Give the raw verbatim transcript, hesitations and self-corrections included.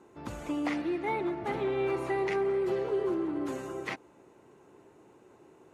तेरे दर पर सनम